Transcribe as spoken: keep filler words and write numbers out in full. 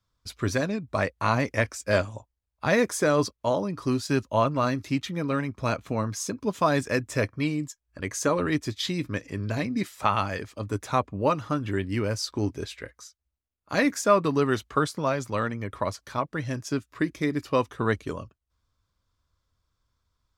is presented by I X L. I X L's all-inclusive online teaching and learning platform simplifies EdTech needs and accelerates achievement in ninety-five of the top one hundred U S school districts. I X L delivers personalized learning across a comprehensive pre-K through twelve curriculum.